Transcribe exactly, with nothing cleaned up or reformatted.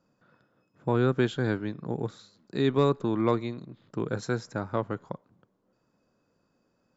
for year patient have been able to log in to access their health record